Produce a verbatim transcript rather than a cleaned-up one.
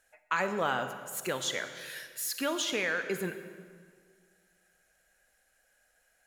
I love Skillshare. Skillshare is an